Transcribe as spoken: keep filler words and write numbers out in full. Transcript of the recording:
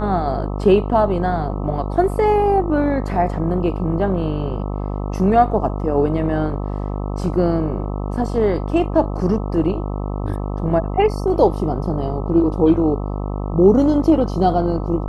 제이팝이나 뭔가 컨셉을 잘 잡는 게 굉장히 중요할 것 같아요. 왜냐면 지금 사실 케이팝 그룹들이 네. 정말 할 수도 없이 많잖아요. 그리고 저희도 모르는 채로 지나가는 그룹